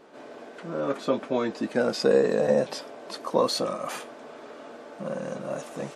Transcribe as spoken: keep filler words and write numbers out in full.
Well, at some point you kind of say, eh, it's, it's close enough. And I think